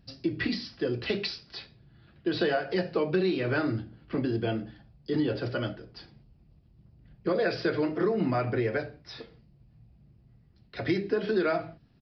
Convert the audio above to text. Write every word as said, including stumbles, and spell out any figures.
episteltext, det vill säga ett av breven från Bibeln i Nya testamentet. Jag läser från Romarbrevet, kapitel fyra,